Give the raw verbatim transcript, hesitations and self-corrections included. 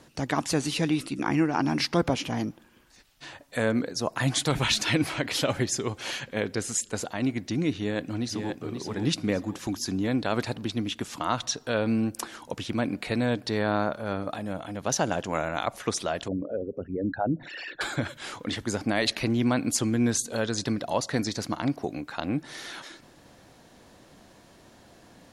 Da gab es ja sicherlich den einen oder anderen Stolperstein. Ähm, so ein Stolperstein war, glaube ich, so, äh, dass, es, dass einige Dinge hier noch nicht so, hier, noch nicht so oder nicht mehr gut funktionieren. David hatte mich nämlich gefragt, ähm, ob ich jemanden kenne, der äh, eine, eine Wasserleitung oder eine Abflussleitung äh, reparieren kann. Und ich habe gesagt, naja, ich kenne jemanden zumindest, äh, der sich damit auskennt, sich das mal angucken kann.